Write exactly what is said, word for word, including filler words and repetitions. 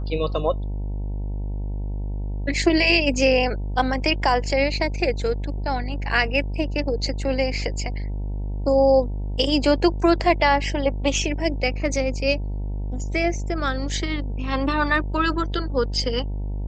কি মতামত? আসলে এই যে আমাদের কালচারের সাথে যৌতুকটা অনেক আগের থেকে হচ্ছে চলে এসেছে। তো এই যৌতুক প্রথাটা আসলে বেশিরভাগ দেখা যায় যে আস্তে আস্তে মানুষের ধ্যান ধারণার পরিবর্তন হচ্ছে।